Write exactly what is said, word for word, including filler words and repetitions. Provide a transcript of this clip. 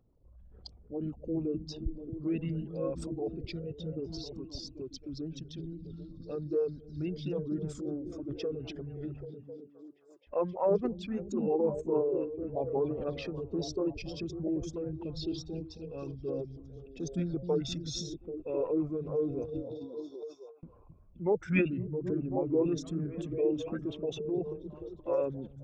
what do you call it, ready uh, for the opportunity that's that's that's presented to me, and um, mentally I'm ready for for the challenge coming in. Um, I haven't tweaked a lot of uh, my bowling action at this stage. It's just more staying consistent and um, just doing the basics uh, over and over. Not really, not really. My goal is to, to bowl as quick as possible. Um,